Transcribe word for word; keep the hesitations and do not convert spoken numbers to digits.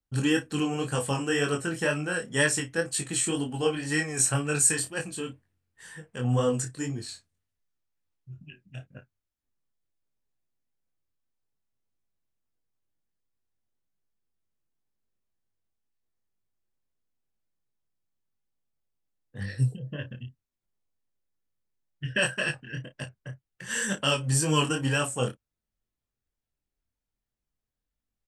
mağduriyet durumunu kafanda yaratırken de gerçekten çıkış yolu bulabileceğin insanları seçmen çok e, mantıklıymış. Abi bizim orada bir laf var.